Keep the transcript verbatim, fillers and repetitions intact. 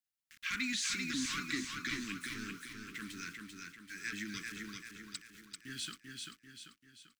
How do you see the market going forward in terms of that, in terms of that, as you look, as you look, as you look? Yes, sir. Yes, sir. Yes, sir. Yes, sir.